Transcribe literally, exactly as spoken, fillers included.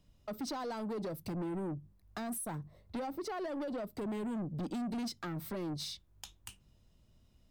Official language of Cameroon. Answer: the official language of Cameroon be English and French.